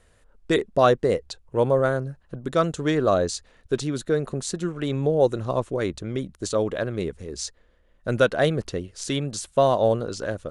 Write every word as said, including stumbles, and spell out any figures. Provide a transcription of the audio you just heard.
Bit by bit, Romoran had begun to realize that he was going considerably more than halfway to meet this old enemy of his, and that Amity seemed as far on as ever.